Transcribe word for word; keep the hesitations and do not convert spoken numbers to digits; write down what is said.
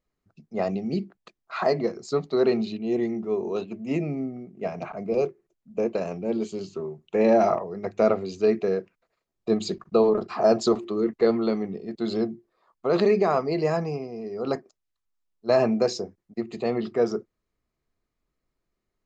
يعني مية حاجة سوفت وير انجينيرنج، واخدين يعني حاجات داتا اناليسيس وبتاع، وانك تعرف ازاي ت- تمسك دورة حياة سوفت وير كاملة من اي تو زد. في الاخر يجي عميل يعني يقول لك لا، هندسة دي بتتعمل كذا.